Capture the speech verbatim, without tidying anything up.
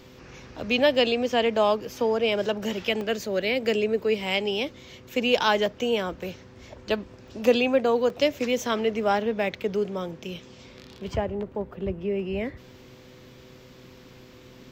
अभी ना गली में सारे डॉग सो रहे हैं, मतलब घर के अंदर सो रहे हैं, गली में कोई है नहीं है। फिर ये आ जाती है यहाँ पे, जब गली में डॉग होते हैं फिर ये सामने दीवार पे बैठ के दूध मांगती है। बेचारी ने भूख लगी हुई है।